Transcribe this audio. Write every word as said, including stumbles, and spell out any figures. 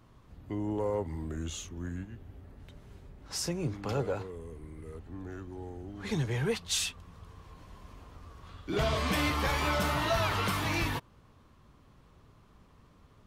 Love me, sweet. Singing burger? Let me go. We're gonna be rich. Love me, tender, love me.